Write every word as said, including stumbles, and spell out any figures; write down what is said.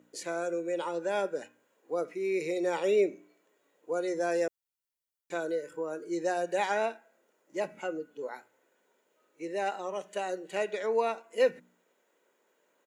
الإنسان من عذابه وفيه نعيم. ولذا كان يا إخوان إذا دعا يفهم الدعاء. إذا أردت أن تدعو افهم